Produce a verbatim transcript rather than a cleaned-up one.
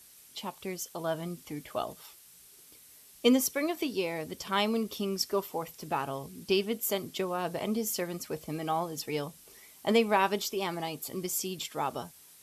Chapters eleven through twelve. In the spring of the year, the time when kings go forth to battle, David sent Joab and his servants with him and all Israel, and they ravaged the Ammonites and besieged Rabbah.